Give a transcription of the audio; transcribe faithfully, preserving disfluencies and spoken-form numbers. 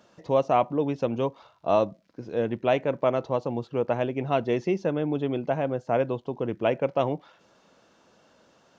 थोड़ा-सा आप लोग भी समझो अ, स रिप्लाई कर पाना थोड़ा-सा मुश्किल होता है, लेकिन हाँ, जैसे ही समय मुझे मिलता है, मैं सारे दोस्तों को रिप्लाई करता हूँ।